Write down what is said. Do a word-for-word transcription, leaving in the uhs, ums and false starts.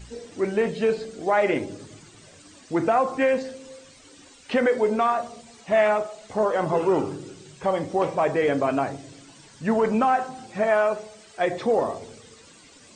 religious writing. Without this, Kemet would not have Per-em-Heru coming forth by day and by night. You would not have a Torah.